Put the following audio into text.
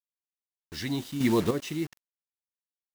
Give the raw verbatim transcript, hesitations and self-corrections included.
Женихи его дочери